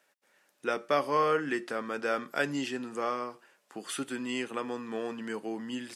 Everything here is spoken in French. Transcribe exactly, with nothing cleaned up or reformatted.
La parole est à Madame Annie Genevard, pour soutenir l'amendement numéro mille